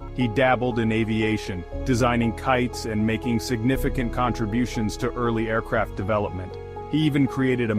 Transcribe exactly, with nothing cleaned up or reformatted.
he dabbled in aviation, designing kites and making significant contributions to early aircraft development. He even created a